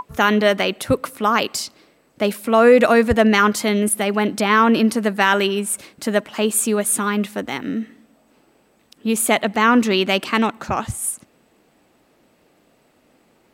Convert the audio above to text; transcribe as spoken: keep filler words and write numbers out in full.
thunder, they took flight. They flowed over the mountains. They went down into the valleys to the place you assigned for them. You set a boundary they cannot cross.